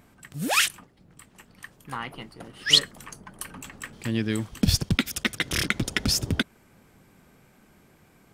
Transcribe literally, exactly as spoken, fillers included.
Nah, I can't do this shit. Can you do?